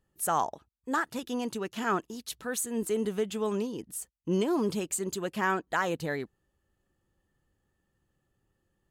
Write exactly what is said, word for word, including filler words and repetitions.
It's all, not taking into account each person's individual needs. Noom takes into account dietary